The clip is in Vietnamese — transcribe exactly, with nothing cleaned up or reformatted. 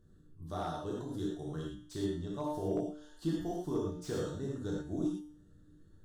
Và với công việc của mình trên những góc phố khiến phố phường trở nên gần gũi.